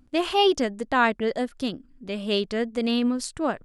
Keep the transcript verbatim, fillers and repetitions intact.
They hated the title of king. They hated the name of Stuart.